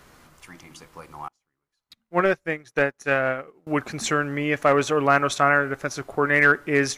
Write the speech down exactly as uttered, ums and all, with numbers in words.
three teams they played in the last three weeks. One of the things that uh, would concern me if I was Orlando Steiner, the defensive coordinator, is